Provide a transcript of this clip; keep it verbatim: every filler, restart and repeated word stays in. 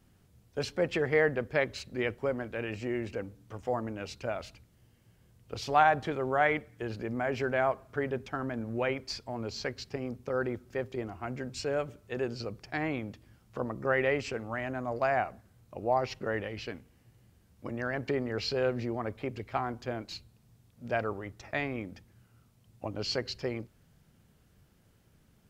This picture here depicts the equipment that is used in performing this test. The slide to the right is the measured out predetermined weights on the sixteen, thirty, fifty, and one hundred sieve. It is obtained from a gradation ran in a lab, a wash gradation. When you're emptying your sieves, you want to keep the contents that are retained on the sixteen.